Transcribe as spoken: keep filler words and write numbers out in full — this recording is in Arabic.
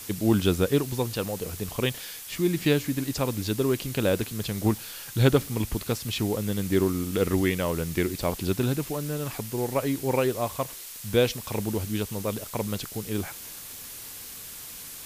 والجزائر وبزاف تاع المواضيع وحدين اخرين شويه اللي فيها شويه ديال الاثاره ديال الجدل. ولكن كالعاده كما تنقول الهدف من البودكاست ماشي هو اننا نديروا الروينه ولا نديروا اثاره الجدل، الهدف هو اننا نحضروا الراي والراي الاخر باش نقربوا لواحد وجهه نظر اللي اقرب ما تكون الى الحق.